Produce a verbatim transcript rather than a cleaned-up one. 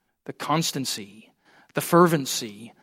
the constancy, the fervency